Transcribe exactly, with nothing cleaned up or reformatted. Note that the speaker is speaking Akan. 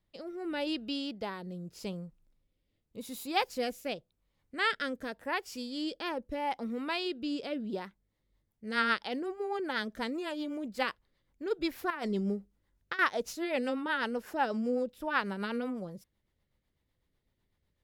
nhoma yi bi da ne nkyɛn. Nsusuiɛ kyerɛ sɛ, na anka krakye yi ɛrepɛ nhoma yi bi awia, na ɛno mu na nkanea yi mu gya no bi faa ne mu, a akyire no maa no faa mu toaa nananom wɔn nsa.